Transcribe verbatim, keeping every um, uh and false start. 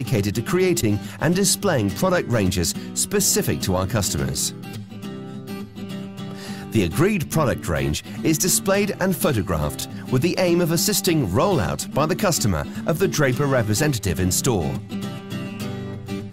dedicated to creating and displaying product ranges specific to our customers. The agreed product range is displayed and photographed with the aim of assisting rollout by the customer of the Draper representative in store.